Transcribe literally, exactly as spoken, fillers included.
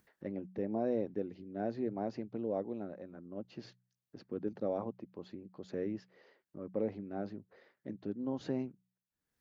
En el tema de, del gimnasio y demás, siempre lo hago en la- en las noches, después del trabajo, tipo cinco seis me voy para el gimnasio. Entonces no sé